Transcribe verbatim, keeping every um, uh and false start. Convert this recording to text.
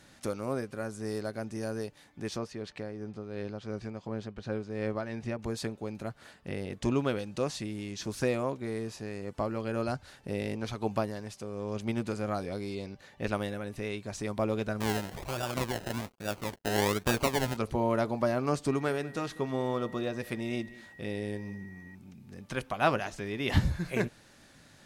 ¿no? Detrás de la cantidad de, de socios que hay dentro de la Asociación de Jóvenes Empresarios de Valencia, pues se encuentra eh, Tulum Eventos, y su C E O, que es eh, Pablo Guerola, eh, nos acompaña en estos minutos de radio aquí en Es la Mañana de Valencia y Castellón. Pablo, ¿qué tal? Muy bien. Hola, buenos días. Gracias por estar con nosotros, por acompañarnos. Tulum Eventos, ¿cómo lo podrías definir en, en tres palabras, te diría? En...